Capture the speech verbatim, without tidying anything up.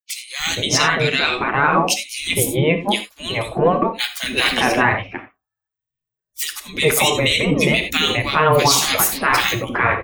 kijani, zambarau, kijivu, nyekundu na kadhalika. Vikombe vinne vimepangwa kwa safu dukani.